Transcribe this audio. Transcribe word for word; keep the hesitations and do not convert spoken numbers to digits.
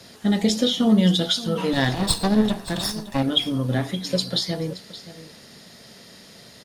En aquestes reunions extraordinàries poden tractar-se temes monogràfics d'especial interès.